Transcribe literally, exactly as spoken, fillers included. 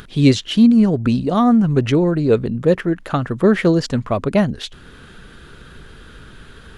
He is genial beyond the majority of inveterate controversialists and propagandists.